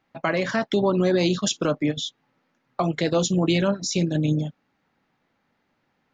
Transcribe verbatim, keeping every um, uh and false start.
La pareja tuvo nueve hijos propios, aunque dos murieron siendo niños.